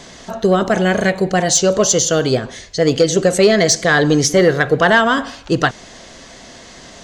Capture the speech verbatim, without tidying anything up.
actuar per la recuperació possessòria, és a dir, que ells el que feien és que el ministeri recuperava i per